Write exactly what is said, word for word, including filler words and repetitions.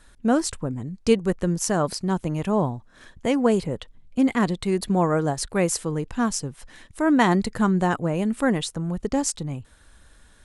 Most women did with themselves nothing at all. They waited, in attitudes more or less gracefully passive, for a man to come that way and furnish them with a destiny.